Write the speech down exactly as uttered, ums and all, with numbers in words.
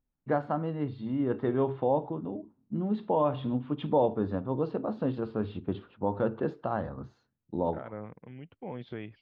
gastar minha energia, ter meu foco no, no esporte, no futebol, por exemplo. Eu gostei bastante dessas dicas de futebol, quero testar elas logo. Cara, é muito bom isso aí.